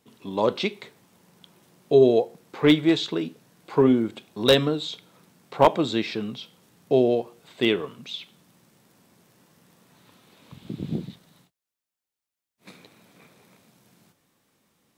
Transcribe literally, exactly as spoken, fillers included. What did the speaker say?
logic or previously proved lemmas, propositions, or theorems.